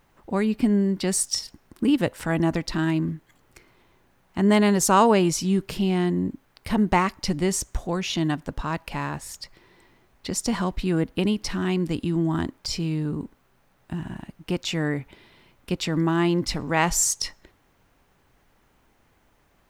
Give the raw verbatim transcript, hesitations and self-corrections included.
or you can just leave it for another time. And then, and as always, you can come back to this portion of the podcast just to help you at any time that you want to uh, get your get your mind to rest.